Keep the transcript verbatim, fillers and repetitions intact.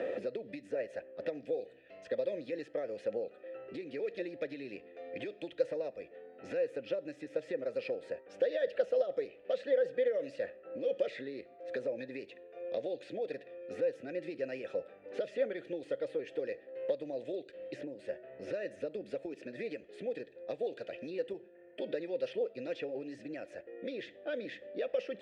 Задуг бить зайца, а там волк. С кабаном еле справился волк. Деньги отняли и поделили. Идет тут косолапый. Заяц от жадности совсем разошелся. «Стоять, косолапый! Пошли разберемся!» «Ну, пошли!» — сказал медведь. А волк смотрит, заяц на медведя наехал. «Совсем рехнулся косой, что ли?» — подумал волк и смылся. Заяц за дуб заходит с медведем, смотрит, а волка-то нету. Тут до него дошло, и начал он извиняться. «Миш, а Миш, я пошутил.